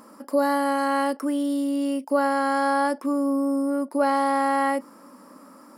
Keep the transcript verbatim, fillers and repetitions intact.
Quack, quee, quack, quoo, quack.